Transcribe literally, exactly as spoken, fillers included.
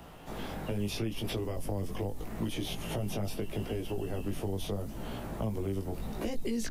and he sleeps until about five o'clock, which is fantastic compared to what we had before, so unbelievable. It is